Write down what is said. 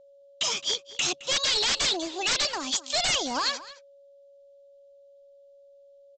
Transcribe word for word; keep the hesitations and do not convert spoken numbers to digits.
勝手にレディーに触れるのは失礼よ。